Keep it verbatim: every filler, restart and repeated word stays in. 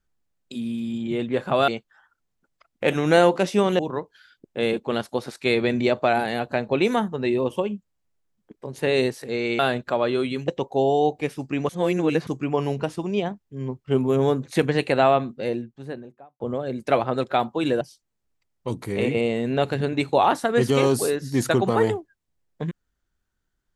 y él viajaba. En una ocasión le burro eh, con las cosas que vendía para acá en Colima, donde yo soy. Entonces, eh, en Caballo y me tocó que su primo hoy no, su primo nunca se unía, no, primo siempre se quedaba él, pues, en el campo, ¿no? Él trabajando el campo y le das. Ok. Eh, en una ocasión dijo, ah, ¿sabes qué? Ellos, Pues te discúlpame, acompaño.